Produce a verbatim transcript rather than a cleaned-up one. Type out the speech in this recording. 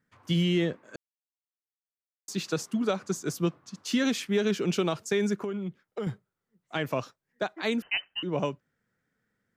die sich, dass du dachtest, es wird tierisch schwierig und schon nach zehn Sekunden äh, einfach. Da einfach überhaupt.